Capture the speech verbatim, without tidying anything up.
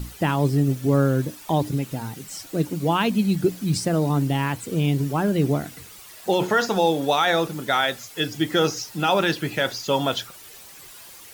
thousand word ultimate guides. Like, why did you go, you settle on that, and why do they work? Well, first of all, why ultimate guides? It's because nowadays we have so much